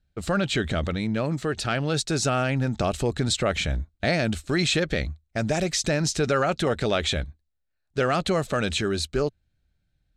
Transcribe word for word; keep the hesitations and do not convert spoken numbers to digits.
the furniture company known for timeless design and thoughtful construction, and free shipping, and that extends to their outdoor collection. Their outdoor furniture is built